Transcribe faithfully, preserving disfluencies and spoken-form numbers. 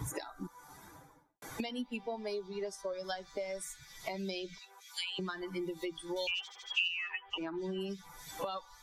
system. Many people may read a story like this and may blame on an individual family, but